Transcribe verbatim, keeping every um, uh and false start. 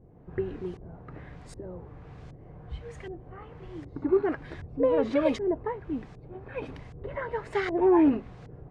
beat me up. So she was gonna fight me. She was gonna, man, she was trying to fight me. Get on your side of the ring.